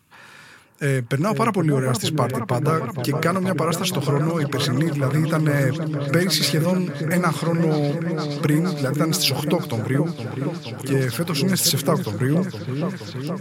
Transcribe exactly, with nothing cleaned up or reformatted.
Ε, περνάω πάρα πολύ ωραία στη Σπάρτη πάντα και κάνω μια παράσταση στο χρόνο. Η περσινή δηλαδή ήταν πέρυσι σχεδόν ένα χρόνο πριν, δηλαδή ήταν στις οκτώ Οκτωβρίου και φέτος είναι στις επτά Οκτωβρίου.